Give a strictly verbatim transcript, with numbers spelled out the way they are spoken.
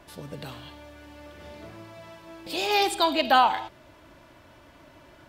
for the dawn. Yeah, it's gonna get dark.